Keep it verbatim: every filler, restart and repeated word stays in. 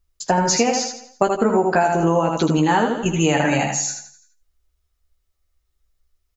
substàncies pot provocar dolor abdominal i diarrees.